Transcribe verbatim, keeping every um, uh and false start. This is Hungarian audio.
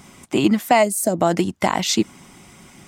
felszabadítási